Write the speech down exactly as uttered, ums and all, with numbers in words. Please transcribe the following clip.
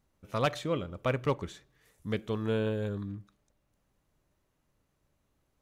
Θα αλλάξει όλα, να πάρει πρόκριση. Με τον... Ε,